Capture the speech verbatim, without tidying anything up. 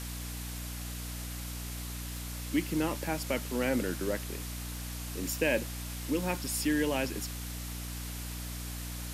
We cannot pass by parameter directly. Instead, we'll have to serialize its